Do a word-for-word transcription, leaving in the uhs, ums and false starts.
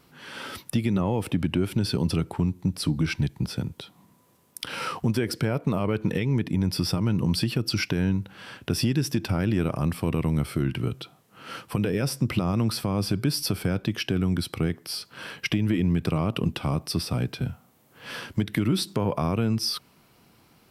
die genau auf die Bedürfnisse unserer Kunden zugeschnitten sind. Unsere Experten arbeiten eng mit ihnen zusammen, um sicherzustellen, dass jedes Detail ihrer Anforderung erfüllt wird. Von der ersten Planungsphase bis zur Fertigstellung des Projekts stehen wir ihnen mit Rat und Tat zur Seite. Mit Gerüstbau Ahrens